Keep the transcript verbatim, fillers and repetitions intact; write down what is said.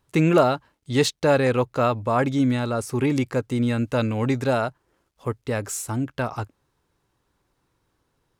ತಿಂಗ್ಳಾ ಎಷ್ಟರೇ ರೊಕ್ಕಾ ಬಾಡ್ಗಿ ಮ್ಯಾಲ ಸುರೀಲಿಕತ್ತೀನಿ ಅಂತ ನೋಡಿದ್ರ ಹೊಟ್ಯಾಗ್ ಸಂಕ್ಟ ಆಗ್ತದ.